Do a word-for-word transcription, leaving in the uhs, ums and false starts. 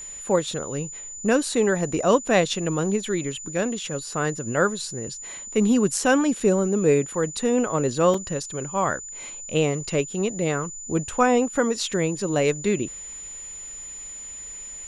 Fortunately, no sooner had the old-fashioned among his readers begun to show signs of nervousness than he would suddenly feel in the mood for a tune on his Old Testament harp, and, taking it down, would twang from its strings a lay of duty.